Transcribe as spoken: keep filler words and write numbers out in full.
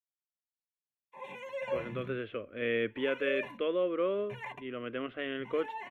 Pues entonces eso, eh, píllate todo, bro, y lo metemos ahí en el coche.